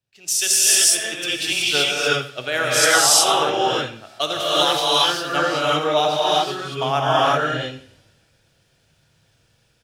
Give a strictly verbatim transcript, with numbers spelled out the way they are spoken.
consistent with the teachings of, of Aristotle and other philosophers, a number of philosophers, modern, and